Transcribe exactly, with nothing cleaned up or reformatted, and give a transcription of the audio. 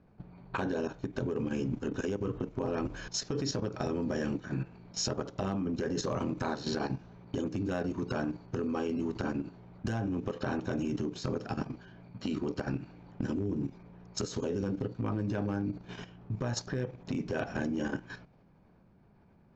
adalah kita bermain, bergaya, berpetualang seperti sahabat alam membayangkan. Sahabat alam menjadi seorang Tarzan yang tinggal di hutan, bermain di hutan, dan mempertahankan hidup sahabat alam di hutan. Namun, sesuai dengan perkembangan zaman, Basecraft tidak hanya